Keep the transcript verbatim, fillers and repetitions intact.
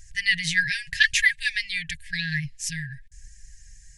Then it is your own countrywomen you decry, sir.